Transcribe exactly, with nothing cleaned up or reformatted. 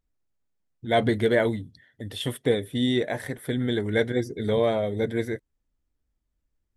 لعبة إيجابية قوي. أنت شفت في آخر فيلم لولاد رزق اللي هو ولاد رزق؟